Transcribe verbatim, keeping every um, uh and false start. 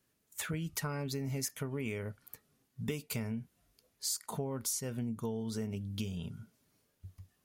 Three times in his career, Beacon scored seven goals in a game.